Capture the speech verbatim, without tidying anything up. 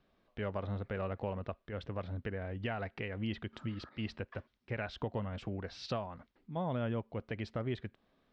tappio varsinaisen peliajan kolme tappioista varsinaisen peliajan jälkeen ja viisikymmentäviisi pistettä keräsi kokonaisuudessaan. Maaleja joukkue teki sata viisikymmentä